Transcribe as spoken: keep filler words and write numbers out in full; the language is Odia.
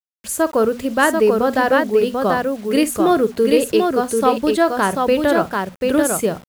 କରୁଥିବା ଦେବଦାରୁ ଗୁଡ଼ିକ ଗ୍ରୀଷ୍ମ ଋତୁରେ ଏକ ସବୁଜ କାର୍ପେଟର ଦୃଶ୍ୟ